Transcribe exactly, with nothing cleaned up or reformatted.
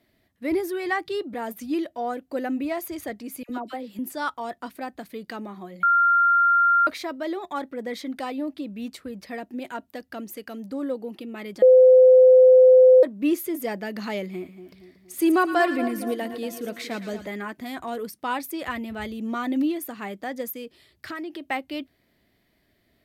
Venezuela की Brazil और Colombia से सटी सीमा पर हिंसा और अफरा तफरी का माहौल है। सुरक्षा बलों और प्रदर्शनकारियों के बीच हुई झड़प में अब तक कम से कम दो लोगों के मारे जाने और बीस से ज्यादा घायल हैं। सीमा पर वेनेजुएला के सुरक्षा बल तैनात हैं और उस पार से आने वाली मानवीय सहायता जैसे खाने के पैकेट,